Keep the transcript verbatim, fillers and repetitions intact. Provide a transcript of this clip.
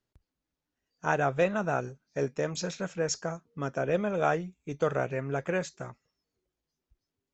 Ara ve Nadal, el temps es refresca, matarem el gall i torrarem la cresta.